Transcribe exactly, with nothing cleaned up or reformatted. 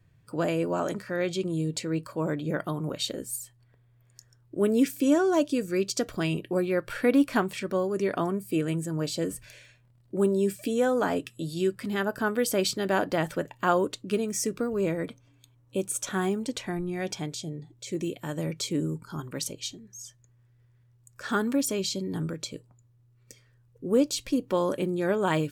way while encouraging you to record your own wishes. When you feel like you've reached a point where you're pretty comfortable with your own feelings and wishes, when you feel like you can have a conversation about death without getting super weird, it's time to turn your attention to the other two conversations. Conversation number two. Which people in your life